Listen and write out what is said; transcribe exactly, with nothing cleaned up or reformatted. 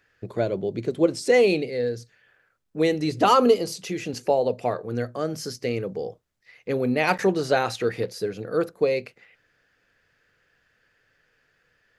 incredible, because what it's saying is when these dominant institutions fall apart, when they're unsustainable, and when natural disaster hits, there's an earthquake,